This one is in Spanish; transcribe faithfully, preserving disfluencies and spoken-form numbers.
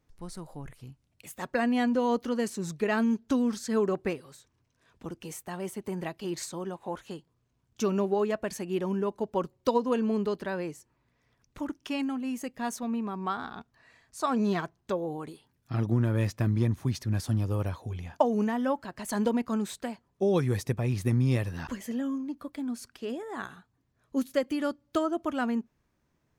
Esposo Jorge está planeando otro de sus gran tours europeos. Porque esta vez se tendrá que ir solo, Jorge. Yo no voy a perseguir a un loco por todo el mundo otra vez. ¿Por qué no le hice caso a mi mamá? Soñatore. Alguna vez también fuiste una soñadora, Julia. O una loca casándome con usted. Odio este país de mierda. Pues es lo único que nos queda. Usted tiró todo por la ventana.